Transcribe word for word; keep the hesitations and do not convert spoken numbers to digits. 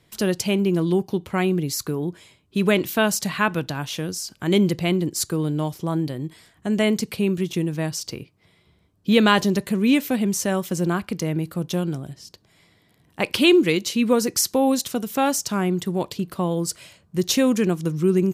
After attending a local primary school, he went first to Haberdashers, an independent school in North London, and then to Cambridge University. He imagined a career for himself as an academic or journalist. At Cambridge, he was exposed for the first time to what he calls the children of the ruling